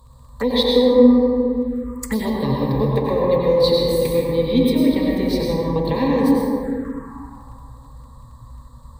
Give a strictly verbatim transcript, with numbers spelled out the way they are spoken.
Так что вот так вот, вот такое у меня получилось сегодня видео. Я надеюсь, оно вам понравилось.